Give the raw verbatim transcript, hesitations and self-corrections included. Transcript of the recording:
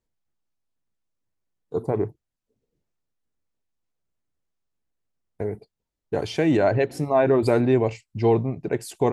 E, tabii. Evet. Ya şey ya hepsinin ayrı özelliği var. Jordan direkt skor